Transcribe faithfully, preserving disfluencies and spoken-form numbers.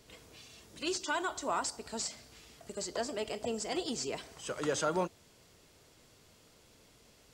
Please try not to ask, because, because it doesn't make things any easier. So, yes, I won't.